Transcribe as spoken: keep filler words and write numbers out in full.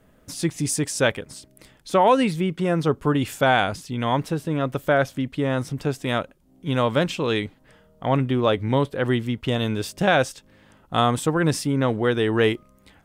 sixty-six seconds. So all these V P Ns are pretty fast. You know, I'm testing out the fast V P Ns. I'm testing out, you know, eventually I want to do like most every V P N in this test. Um, so we're going to see, you know, where they rate.